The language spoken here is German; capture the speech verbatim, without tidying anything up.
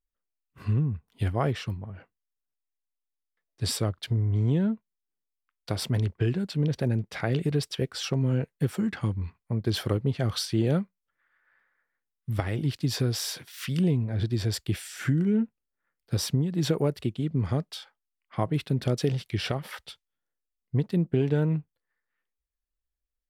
Hm, hier war ich schon mal. Das sagt mir, dass meine Bilder zumindest einen Teil ihres Zwecks schon mal erfüllt haben. Und das freut mich auch sehr, weil ich dieses Feeling, also dieses Gefühl, das mir dieser Ort gegeben hat, habe ich dann tatsächlich geschafft, mit den Bildern